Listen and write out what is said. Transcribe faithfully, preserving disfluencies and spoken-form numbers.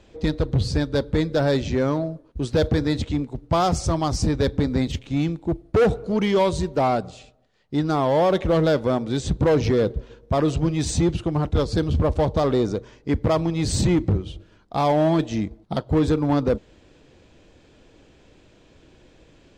oitenta por cento depende da região. Os dependentes químicos passam a ser dependentes químicos por curiosidade. E na hora que nós levamos esse projeto para os municípios, como já trouxemos para Fortaleza, e para municípios aonde a coisa não anda